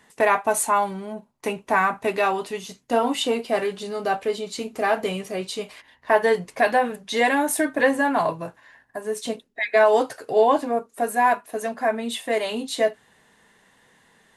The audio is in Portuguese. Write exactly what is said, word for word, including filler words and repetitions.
Esperar passar um, tentar pegar outro de tão cheio que era de não dar pra gente entrar dentro. Aí tinha, cada, cada dia era uma surpresa nova. Às vezes tinha que pegar outro, outro pra fazer, ah, fazer um caminho diferente.